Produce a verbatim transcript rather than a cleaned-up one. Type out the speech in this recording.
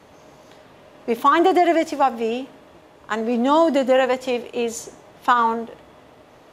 We find the derivative of v, and we know the derivative is found